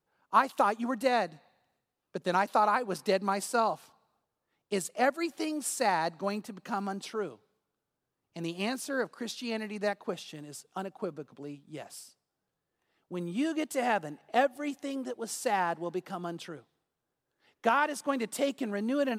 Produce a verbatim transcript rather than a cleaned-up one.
I thought you were dead, but then I thought I was dead myself. Is everything sad going to become untrue? And the answer of Christianity to that question is unequivocally yes. When you get to heaven, everything that was sad will become untrue. God is going to take and renew it in